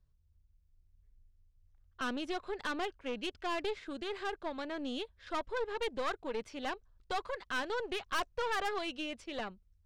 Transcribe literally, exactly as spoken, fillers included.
আমি যখন আমার ক্রেডিট কার্ডের সুদের হার কমানো নিয়ে সফলভাবে দর করেছিলাম তখন আনন্দে আত্মহারা হয়ে গিয়েছিলাম।